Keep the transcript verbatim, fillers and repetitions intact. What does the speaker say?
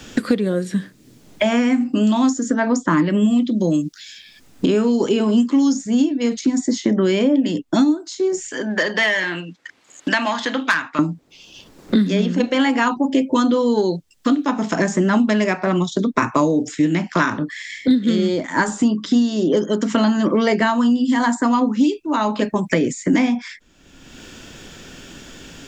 Tô curiosa. É, nossa, você vai gostar, ele é muito bom. Eu, eu, inclusive, eu tinha assistido ele antes da, da, da morte do Papa. E aí foi Uhum. bem legal, porque quando, quando o Papa, fa- assim, não bem legal pela morte do Papa, óbvio, né, claro. Uhum. É, assim, que eu, eu tô falando o legal em relação ao ritual que acontece, né?